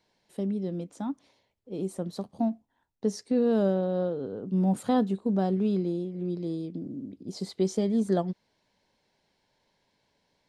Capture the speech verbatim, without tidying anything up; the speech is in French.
famille de médecins et ça me surprend parce que euh, mon frère, du coup, bah, lui, il est, lui, il est, il se spécialise là